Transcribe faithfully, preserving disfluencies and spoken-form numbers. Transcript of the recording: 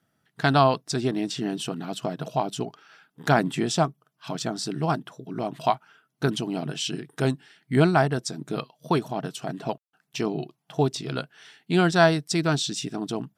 看到这些年轻人所拿出来的画作，感觉上好像是乱涂乱画，更重要的是跟原来的整个绘画的传统就脱节了。因而在这段时期当中，